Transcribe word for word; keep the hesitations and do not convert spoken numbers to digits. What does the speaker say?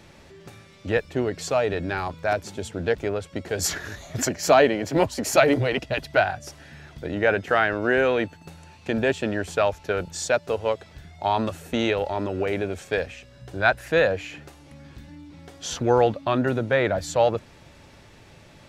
get too excited. Now, that's just ridiculous because it's exciting. It's the most exciting way to catch bass. But you got to try and really condition yourself to set the hook on the feel, on the way to the fish. That fish swirled under the bait. I saw the